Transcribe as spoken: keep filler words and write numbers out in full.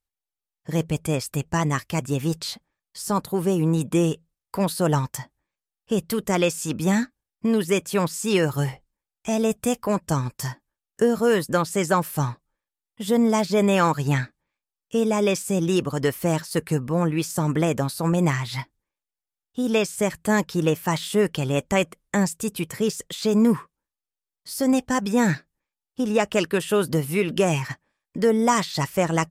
répétait Stepan Arkadievitch, sans trouver une idée consolante. Et tout allait si bien, nous étions si heureux. Elle était contente, heureuse dans ses enfants. Je ne la gênais en rien, et la laissais libre de faire ce que bon lui semblait dans son ménage. Il est certain qu'il est fâcheux qu'elle ait été institutrice chez nous. Ce n'est pas bien. Il y a quelque chose de vulgaire, de lâche à faire la